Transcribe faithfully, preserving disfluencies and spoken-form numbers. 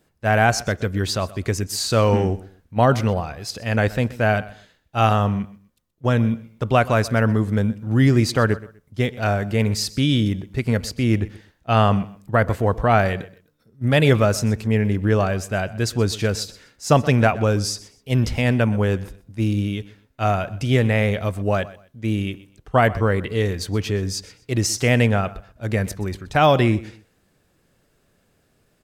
that aspect of yourself because it's so hmm. marginalized. And I think that um, when the Black Lives Matter movement really started ga- uh, gaining speed, picking up speed um, right before Pride, many of us in the community realized that this was just something that was in tandem with the uh, D N A of what the Pride Parade is, which is it is standing up against police brutality.